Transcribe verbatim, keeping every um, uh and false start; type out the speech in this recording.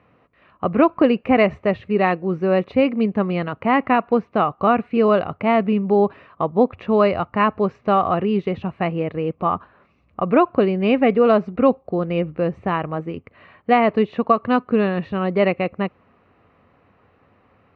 A brokkoli keresztes virágú zöldség, mint amilyen a kelkáposzta, a karfiol, a kelbimbó, a bokcsoly, a káposzta, a rizs és a fehérrépa. A brokkoli név egy olasz broccó névből származik. Lehet, hogy sokaknak, különösen a gyerekeknek